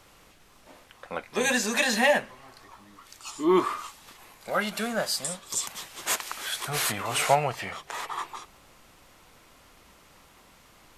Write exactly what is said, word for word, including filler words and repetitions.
Look, look at his look at his hand. Ooh. Why are you doing that, Snoop? Snoopy, what's wrong with you?